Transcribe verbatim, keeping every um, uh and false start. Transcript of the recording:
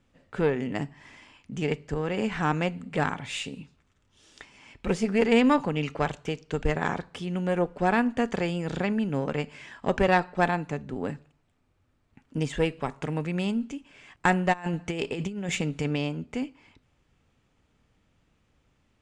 Köln, direttore Ahmed Garshi. Proseguiremo con il quartetto per archi numero quarantatré in re minore, opera quarantadue. Nei suoi quattro movimenti, andante ed innocentemente,